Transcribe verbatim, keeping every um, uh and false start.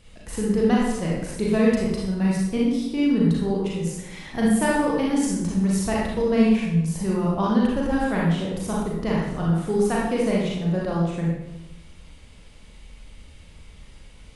and domestics devoted to the most inhuman tortures, and several innocent and respectable matrons who were honoured with her friendship suffered death on a false accusation of adultery.